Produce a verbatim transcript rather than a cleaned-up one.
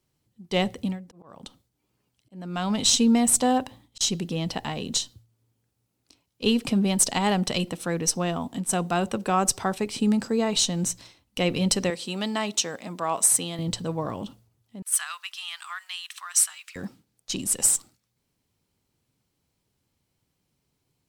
Death entered the world. And the moment she messed up, she began to age. Eve convinced Adam to eat the fruit as well, and so both of God's perfect human creations gave into their human nature and brought sin into the world. And so began our need for a Savior, Jesus.